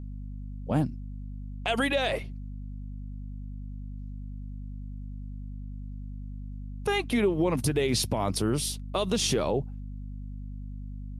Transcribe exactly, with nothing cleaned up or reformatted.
When? Every day. Thank you to one of today's sponsors of the show,